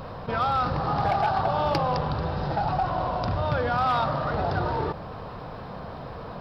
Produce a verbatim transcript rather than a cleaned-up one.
Ja. Oh. Oh ja.